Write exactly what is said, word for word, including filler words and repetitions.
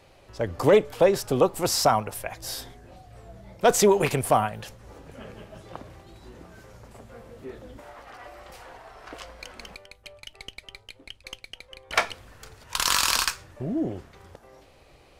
It's a great place to look for sound effects. Let's see what we can find. Ooh.